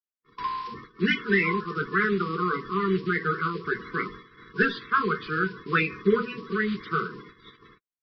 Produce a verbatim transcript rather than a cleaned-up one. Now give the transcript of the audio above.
Nickname for the granddaughter of arms maker Alfred Krupp, this howitzer weighed forty-three tons.